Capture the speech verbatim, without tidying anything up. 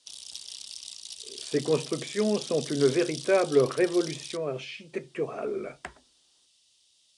Ces constructions sont une véritable révolution architecturale.